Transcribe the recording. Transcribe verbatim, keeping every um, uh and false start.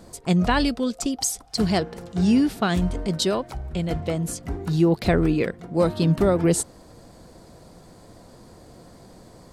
and valuable tips to help you find a job and advance your career. Work in progress.